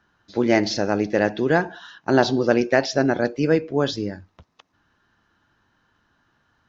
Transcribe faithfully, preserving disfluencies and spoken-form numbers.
Pollença de literatura en les modalitats de narrativa i poesia.